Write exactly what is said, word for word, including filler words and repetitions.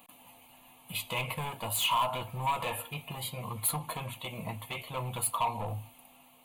Ich denke, das schadet nur der friedlichen und zukünftigen Entwicklung des Kongo.